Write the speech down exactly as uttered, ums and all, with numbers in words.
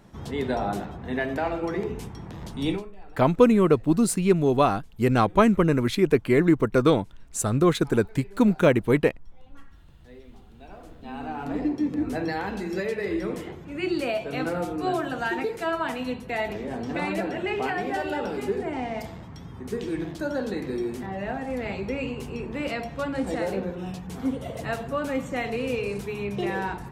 கம்பெனியோட புது சிஎம்ஓவா என்ன அப்பாயிண்ட் பண்ணின விஷயத்த கேள்விப்பட்டதும் சந்தோஷத்துல திக்குமுக்காடி போயிட்டேன். ഇത് എടുത്തതല്ലേ ഇത് അതാ പറയുന്നേ. ഇത് ഇത് എപ്പോന്ന് വെച്ചാല് എപ്പോന്ന് വെച്ചാല് പിന്നെ